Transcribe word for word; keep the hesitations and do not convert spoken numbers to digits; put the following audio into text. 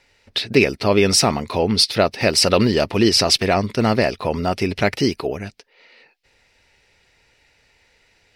deltar vid en sammankomst för att hälsa de nya polisaspiranterna välkomna till praktikåret.